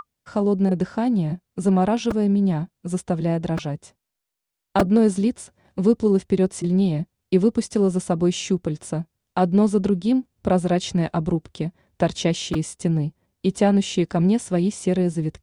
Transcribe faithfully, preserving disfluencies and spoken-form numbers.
Холодное дыхание, замораживая меня, заставляя дрожать. Одно из лиц выплыло вперед сильнее и выпустило за собой щупальца, одно за другим прозрачные обрубки, торчащие из стены и тянущие ко мне свои серые завитки.